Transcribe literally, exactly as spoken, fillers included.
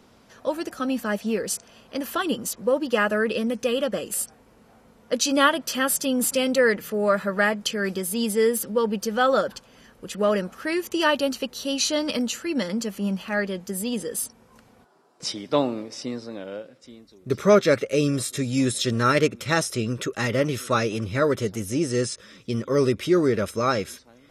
over the coming five years, and the findings will be gathered in a database. A genetic testing standard for hereditary diseases will be developed, which will improve the identification and treatment of inherited diseases. The project aims to use genetic testing to identify inherited diseases in early period of life.